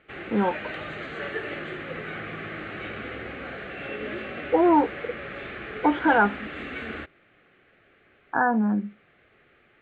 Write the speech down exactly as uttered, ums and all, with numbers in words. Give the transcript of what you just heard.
Yok. O o taraf. Aynen.